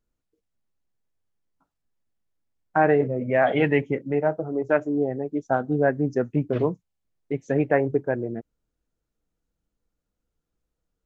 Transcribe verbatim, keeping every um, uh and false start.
अरे भैया ये देखिए, मेरा तो हमेशा से ये है ना कि शादी वादी जब भी करो एक सही टाइम पे कर लेना।